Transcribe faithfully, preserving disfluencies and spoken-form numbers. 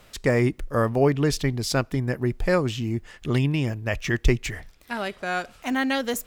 escape or avoid listening to something that repels you, lean in. That's your teacher. I like that. And I know this